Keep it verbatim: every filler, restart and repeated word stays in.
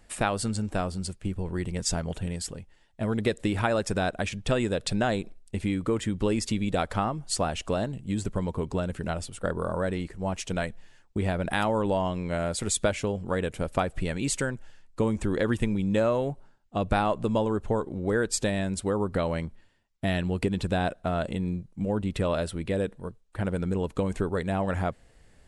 thousands and thousands of people reading it simultaneously. And we're going to get the highlights of that. I should tell you that tonight, if you go to blazetv.com slash Glenn, use the promo code Glenn if you're not a subscriber already. You can watch tonight. We have an hour-long uh, sort of special right at uh, five p.m. Eastern, going through everything we know about the Mueller report, where it stands, where we're going, and we'll get into that uh, in more detail as we get it. We're kind of in the middle of going through it right now. We're going to have